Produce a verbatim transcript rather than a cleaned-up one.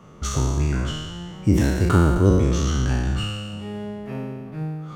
los colombianos y traté como propios los engaños.